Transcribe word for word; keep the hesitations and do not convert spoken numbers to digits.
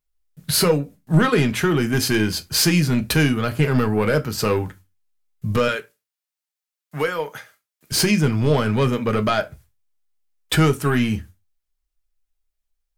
So really and truly, this is season two, and I can't remember what episode, but, well, season one wasn't but about two or three